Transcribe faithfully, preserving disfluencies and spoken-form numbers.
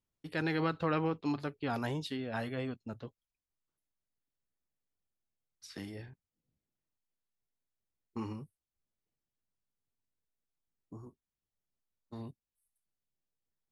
ये करने के बाद थोड़ा बहुत तो मतलब कि आना ही चाहिए, आएगा ही उतना तो। सही है। हम्म। हम्म। हम्म।